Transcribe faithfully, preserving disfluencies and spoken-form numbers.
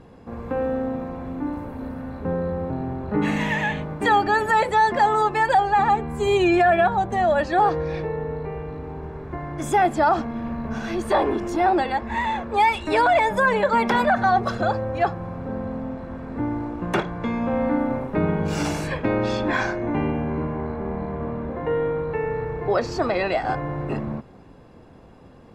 就跟在家看路边的垃圾一样，然后对我说：“夏乔，像你这样的人，你还有脸做李慧珍的好朋友？”是啊，我是没脸。